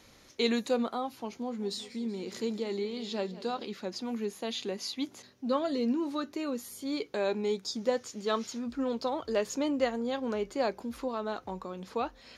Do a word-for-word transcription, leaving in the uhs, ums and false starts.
Et le tome un, franchement, je me suis mais régalée, j'adore, il faut absolument que je sache la suite. Dans les nouveautés aussi, euh, mais qui datent d'il y a un petit peu plus longtemps, la semaine dernière, on a été à Conforama, encore une fois.